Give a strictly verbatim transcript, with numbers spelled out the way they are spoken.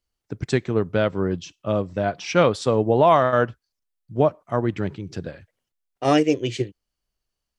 the particular beverage of that show. So Willard, what are we drinking today? I think we should